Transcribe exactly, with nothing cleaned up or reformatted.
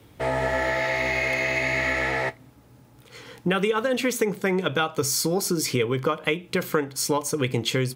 Now, the other interesting thing about the sources here, we've got eight different slots that we can choose